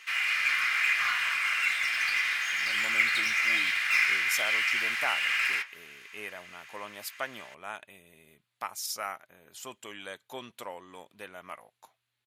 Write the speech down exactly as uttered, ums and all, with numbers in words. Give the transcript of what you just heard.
nel momento in cui eh, Sahara Occidentale, che eh, era una colonia spagnola, eh, passa eh, sotto il controllo del Marocco.